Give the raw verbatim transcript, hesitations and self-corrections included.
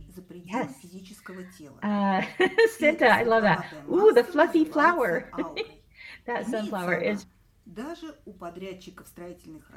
за пределы Yes. физического тела. Uh, Ты Senta, это I love that. соковатое Ooh, the масло fluffy называется flower. алгой. That Имеется sunflower она is даже у подрядчиков строительных